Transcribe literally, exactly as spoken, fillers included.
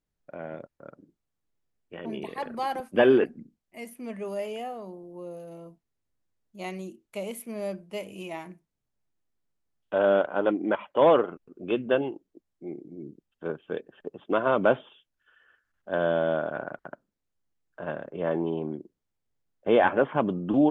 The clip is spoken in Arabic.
آه كنت يعني حابة أعرف ده ال... اسم الرواية، و يعني كاسم مبدئي يعني. آه انا محتار جدا في, في, في اسمها، بس آه آه يعني هي احداثها بتدور